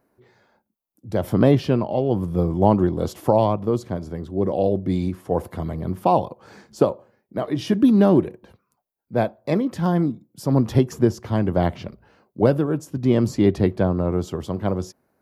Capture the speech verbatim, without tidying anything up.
defamation, all of the laundry list, fraud, those kinds of things would all be forthcoming and follow. So now it should be noted that anytime someone takes this kind of action, whether it's the D M C A takedown notice or some kind of a